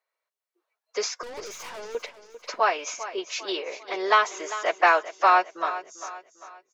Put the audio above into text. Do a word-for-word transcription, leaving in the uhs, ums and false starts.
The school is held twice each year and lasts about five months.